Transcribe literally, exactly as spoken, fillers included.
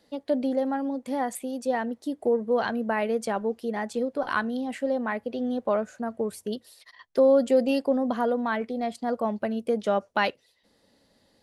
একটা ডিলেমার মধ্যে আছি যে আমি কি করব? আমি বাইরে যাব কিনা? যেহেতু আমি আসলে মার্কেটিং নিয়ে পড়াশোনা করছি। তো যদি কোনো ভালো মাল্টিন্যাশনাল কোম্পানিতে জব পাই